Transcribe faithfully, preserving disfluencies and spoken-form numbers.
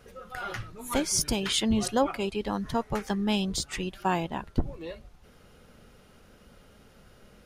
This station is located on top of the Main Street Viaduct.